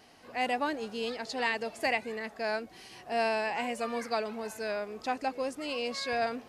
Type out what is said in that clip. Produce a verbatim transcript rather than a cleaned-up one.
Erre van igény, a családok szeretnének ehhez a mozgalomhoz csatlakozni, és